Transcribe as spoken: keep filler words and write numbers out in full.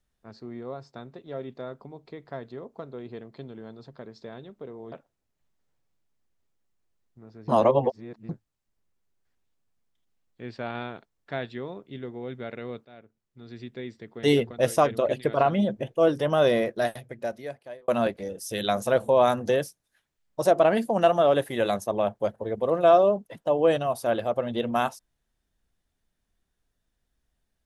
Ha subido bastante y ahorita como que cayó cuando dijeron que no lo iban a sacar este año, pero voy- no sé si Ahora viste como, ese día. Esa cayó y luego volvió a rebotar. No sé si te diste cuenta sí, cuando dijeron exacto. que Es no que iban para a... mí es todo el tema de las expectativas que hay, bueno, de que se lanzara el juego antes. O sea, para mí es como un arma de doble filo lanzarlo después, porque por un lado está bueno, o sea, les va a permitir más